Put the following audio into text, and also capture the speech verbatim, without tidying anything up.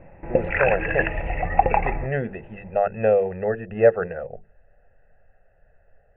was full of hate, but Dick knew that he did not know, nor did he ever know,